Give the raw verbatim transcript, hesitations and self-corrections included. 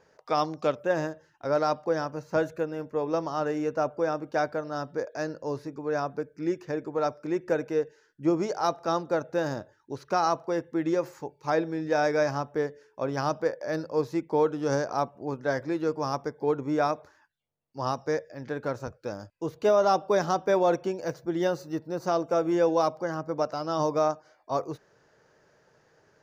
काम करते हैं। अगर आपको यहाँ पे सर्च करने में प्रॉब्लम आ रही है तो आपको यहाँ पे क्या करना है, यहाँ पे एन ओ सी के ऊपर यहाँ पे क्लिक हेयर के ऊपर आप क्लिक करके जो भी आप काम करते हैं उसका आपको एक पीडीएफ फाइल मिल जाएगा यहाँ पे। और यहाँ पे एन ओ सी कोड जो है आप वो डायरेक्टली जो है वहाँ पे कोड भी आप वहाँ पे एंटर कर सकते हैं। उसके बाद आपको यहाँ पे वर्किंग एक्सपीरियंस जितने साल का भी है वो आपको यहाँ पे बताना होगा। और उस